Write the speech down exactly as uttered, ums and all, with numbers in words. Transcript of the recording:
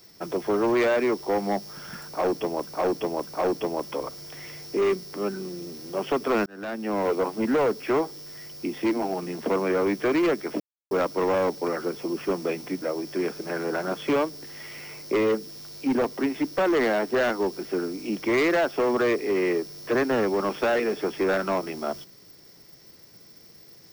tanto ferroviario como automo, automo, automotor. Eh, nosotros en el año dos mil ocho hicimos un informe de auditoría que fue aprobado por la resolución veinte, la Auditoría General de la Nación, eh, y los principales hallazgos que se, y que era sobre eh, Trenes de Buenos Aires, Sociedad Anónima.